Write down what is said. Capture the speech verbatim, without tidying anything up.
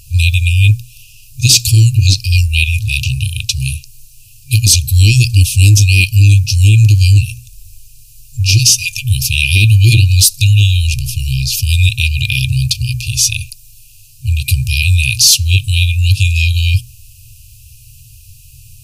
ninety-nine, this card was already legendary to me. It was a girl that my friends and I only dreamed of owning. Just like the Griffin, I had to wait almost thirty years before I was finally able to add one to my P C. When you combine that sweet red Rookie logo